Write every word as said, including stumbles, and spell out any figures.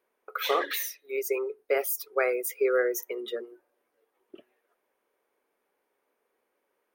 crops using Best Ways Heroes engine.